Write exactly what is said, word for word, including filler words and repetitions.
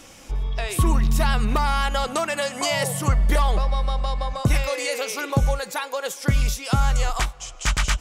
술잔 많아 너네는 예술병 길거리에서 술 먹고는 장거는 스트릿이 아니야.